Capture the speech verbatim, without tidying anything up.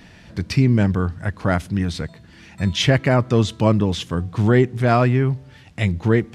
the team member at Craft Music, and check out those bundles for great value and great